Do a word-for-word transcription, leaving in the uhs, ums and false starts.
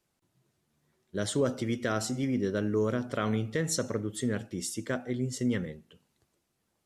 La sua attività si divide da allora tra un'intensa produzione artistica e l'insegnamento.